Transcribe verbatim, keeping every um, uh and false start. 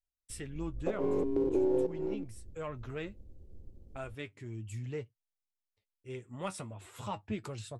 C'est l'odeur du Twinings Earl Grey avec euh, du lait. Et moi, ça m'a frappé quand j'ai senti